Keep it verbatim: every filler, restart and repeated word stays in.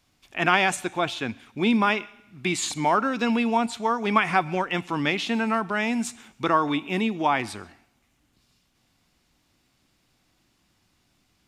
And I ask the question, we might be smarter than we once were. We might have more information in our brains, but are we any wiser?